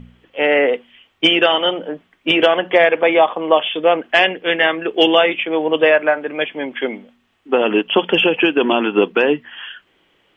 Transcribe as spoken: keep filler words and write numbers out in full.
e, İranın İranı qərbə yaxınlaşdıran ən önəmli olay kimi bunu dəyərləndirmək mümkünmü? Bəli, çox təşəkkür edirəm Əliza bəy.